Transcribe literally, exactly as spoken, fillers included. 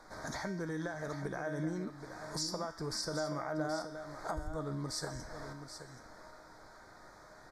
الحمد لله رب العالمين، والصلاة والسلام على أفضل المرسلين.